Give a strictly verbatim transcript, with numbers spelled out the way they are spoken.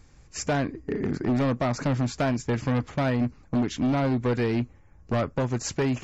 Stan, he was on a bus coming from Stansted from a plane on which nobody like bothered speaking.